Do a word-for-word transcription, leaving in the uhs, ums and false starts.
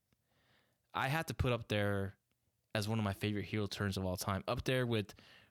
I had to put up there as one of my favorite heel turns of all time, up there with